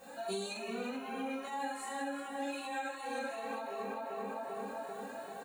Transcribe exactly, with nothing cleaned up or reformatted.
إنا سنلقي عليك